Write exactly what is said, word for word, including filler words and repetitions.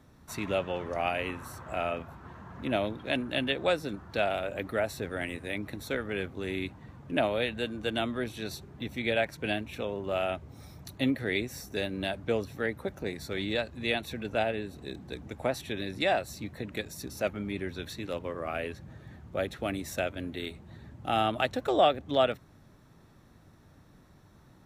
sea level rise of, you know, and, and it wasn't uh, aggressive or anything. Conservatively, you know, it, the, the numbers just, if you get exponential uh, increase, then that builds very quickly. So yeah, the answer to that is, the, the question is yes, you could get seven meters of sea level rise by twenty seventy. Um, I took a lot, a lot of